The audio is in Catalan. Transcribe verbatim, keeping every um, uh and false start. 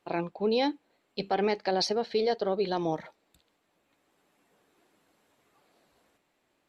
rancúnia i permet que la seva filla trobi l'amor.